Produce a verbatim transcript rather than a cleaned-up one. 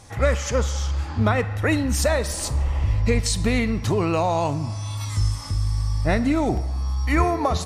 Precious, my princess, it's been too long. And you, you must